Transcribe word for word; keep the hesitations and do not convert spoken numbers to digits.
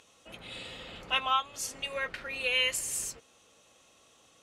My mom's newer Prius.